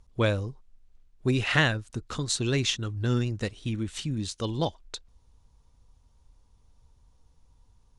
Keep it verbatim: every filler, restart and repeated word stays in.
Well, we have the consolation of knowing that he refused the lot.